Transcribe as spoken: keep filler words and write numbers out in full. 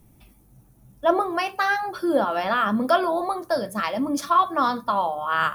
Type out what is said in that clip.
แล้วมึงไม่ตั้งเผื่อไว้ล่ะ มึงก็รู้ว่ามึงตื่นสาย แล้วมึงชอบนอนต่ออะ